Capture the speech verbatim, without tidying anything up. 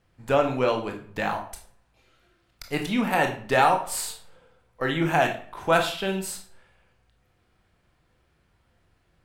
done well with doubt. If you had doubts or you had questions,